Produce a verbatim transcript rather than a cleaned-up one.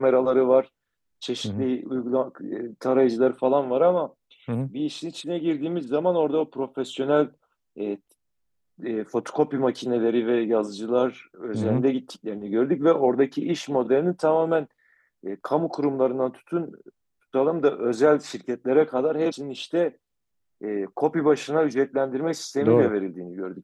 kameraları var, çeşitli uygulama tarayıcılar falan var ama hı hı. bir işin içine girdiğimiz zaman orada o profesyonel e, e, fotokopi makineleri ve yazıcılar üzerinde hı hı. gittiklerini gördük ve oradaki iş modelinin tamamen e, kamu kurumlarından tutun tutalım da özel şirketlere kadar hepsinin işte e, kopi başına ücretlendirme sistemiyle Doğru. verildiğini gördük.